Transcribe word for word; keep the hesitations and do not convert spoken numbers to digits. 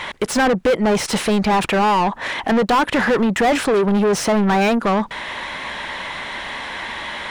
It's not a bit nice to faint after all, and the doctor hurt me dreadfully when he was setting my ankle.